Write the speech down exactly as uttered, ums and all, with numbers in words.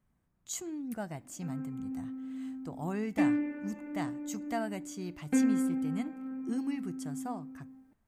춤과 같이 만듭니다. 또 얼다, 웃다, 죽다와 같이 받침이 있을 때는 음을 붙여서 각